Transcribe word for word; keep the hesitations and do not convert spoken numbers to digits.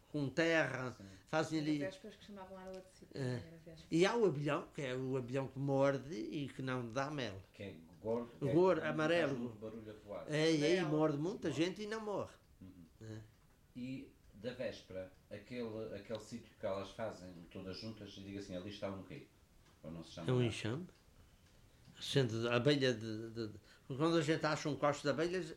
com terra, sim. Fazem ali... Vespas que chamavam a água de sítio, uh, e há o abelhão, que é o abelhão que morde e que não dá mel. Que é gordo, é gordo, amarelo. Barulho a voar. É, e aí morde muita morre. Gente e não morre. Uhum. Uh. E da véspera, aquele, aquele sítio que elas fazem todas juntas, e digo assim, ali está um quê? Ou não se chama? É um enxame. Sendo a abelha de, de, de... Quando a gente acha um costo de abelhas,